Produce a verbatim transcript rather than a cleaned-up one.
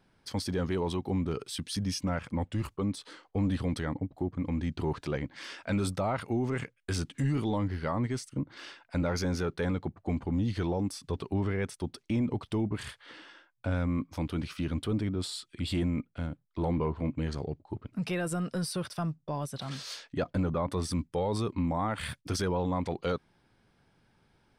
van C D M V was ook om de subsidies naar Natuurpunt, om die grond te gaan opkopen, om die droog te leggen. En dus daarover is het urenlang gegaan gisteren. En daar zijn ze uiteindelijk op een compromis geland dat de overheid tot één oktober um, van twintig vierentwintig dus geen uh, landbouwgrond meer zal opkopen. Oké, okay, dat is dan een soort van pauze dan? Ja, inderdaad, dat is een pauze, maar er zijn wel een aantal uit